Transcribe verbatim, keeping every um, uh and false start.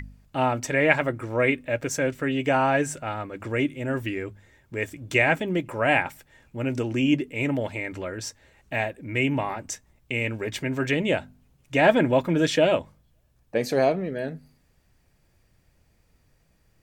Um, today I have a great episode for you guys, um, a great interview with Gavin McGrath, one of the lead animal handlers at Maymont in Richmond, Virginia. Gavin, welcome to the show. Thanks for having me, man.